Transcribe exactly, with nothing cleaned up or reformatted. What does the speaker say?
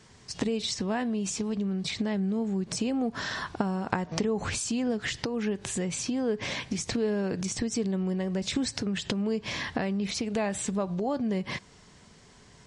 встреч с вами. И сегодня мы начинаем новую тему а, о трех силах. Что же это за силы? Действительно, действительно мы иногда чувствуем, что мы а, не всегда свободны.